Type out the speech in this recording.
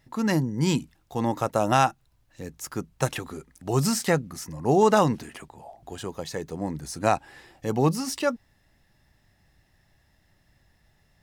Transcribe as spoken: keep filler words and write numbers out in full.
くねんにこの方が作った曲、ボズスキャッグスのローダウンという曲をご紹介したいと思うんですが、ボズスキャッグ